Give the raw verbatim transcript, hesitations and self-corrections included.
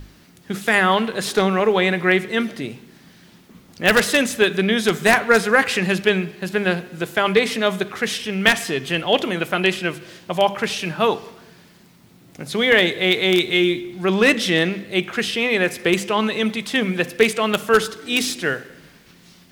who found a stone rolled away and a grave empty. And ever since, the, the news of that resurrection has been, has been the, the foundation of the Christian message and ultimately the foundation of, of all Christian hope. And so we are a, a, a, a religion, a Christianity that's based on the empty tomb, that's based on the first Easter.